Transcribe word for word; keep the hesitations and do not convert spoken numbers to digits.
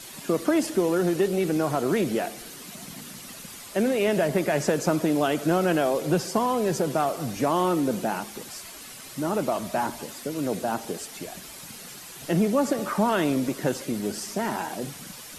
to a preschooler who didn't even know how to read yet. And in the end, I think I said something like, no, no, no, the song is about John the Baptist, not about Baptists. There were no Baptists yet. And he wasn't crying because he was sad.